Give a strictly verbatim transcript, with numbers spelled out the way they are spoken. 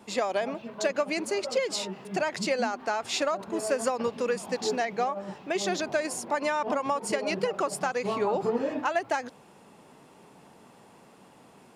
jeziorem. Czego więcej chcieć w trakcie lata, w środku sezonu turystycznego? Myślę, że to jest wspaniała promocja nie tylko Starych Juch, ale także